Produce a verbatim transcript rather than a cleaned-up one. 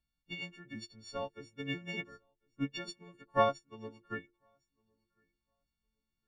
He introduced himself as the new neighbor, who just moved across the little creek.